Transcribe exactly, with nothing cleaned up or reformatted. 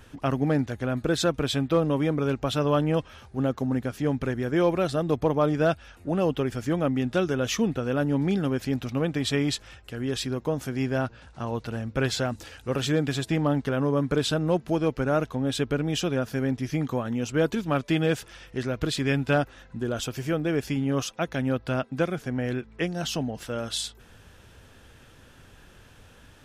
Argumenta que la empresa presentó en noviembre del pasado año una comunicación previa de obras dando por válida una autorización ambiental de la Xunta del año mil novecientos noventa y seis que había sido concedida a otra empresa. Los residentes estiman que la nueva empresa no puede operar con ese permiso de hace veinticinco años. Beatriz Martínez es la presidenta de la Asociación de Veciños A Cañota de Recemel en Asomozas.